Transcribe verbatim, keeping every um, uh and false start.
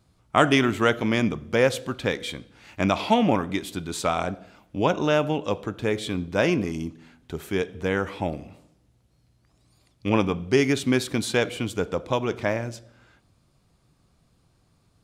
Our dealers recommend the best protection, and the homeowner gets to decide what level of protection they need to fit their home. One of the biggest misconceptions that the public has